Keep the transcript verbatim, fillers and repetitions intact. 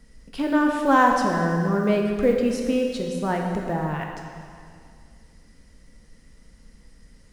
cannot flatter nor make pretty speeches like the bat.